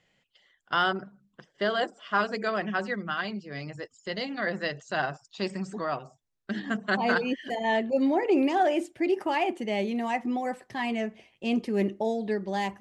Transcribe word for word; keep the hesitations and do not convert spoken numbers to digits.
Um, Phyllis, how's it going? How's your mind doing? Is it sitting or is it uh, chasing squirrels? Hi, Lisa. Good morning. No, it's pretty quiet today. You know, I've morphed kind of into an older black